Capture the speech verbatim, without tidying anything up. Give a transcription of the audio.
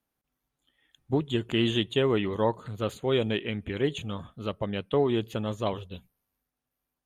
Будь-який життєвий урок, засвоєний емпірично, запам'ятовується назавжди.